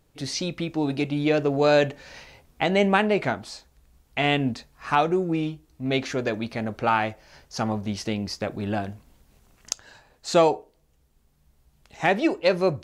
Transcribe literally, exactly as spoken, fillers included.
to see people, we get to hear the word, and then Monday comes. And how do we make sure that we can apply some of these things that we learn? So, have you ever